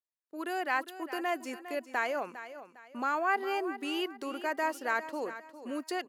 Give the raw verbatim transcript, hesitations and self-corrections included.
ᱯᱩᱨᱟᱹ ᱨᱟᱡᱽᱯᱩᱛᱟᱱᱟ ᱡᱤᱛᱠᱟᱹᱨ ᱛᱟᱭᱚᱢ ᱢᱟᱣᱟᱨ ᱨᱮᱱ ᱵᱤᱨ ᱫᱩᱨᱜᱟᱹᱫᱟᱥ ᱨᱟᱴᱷᱳᱨ ᱢᱩᱪᱟᱹᱫ